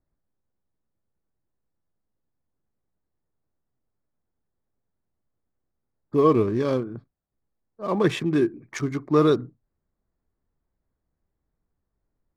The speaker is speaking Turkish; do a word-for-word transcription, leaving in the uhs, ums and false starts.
Doğru ya, ama şimdi çocuklara